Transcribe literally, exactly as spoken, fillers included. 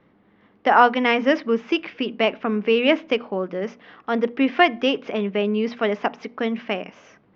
The organisers will seek feedback from various stakeholders on the preferred dates and venues for the subsequent fairs.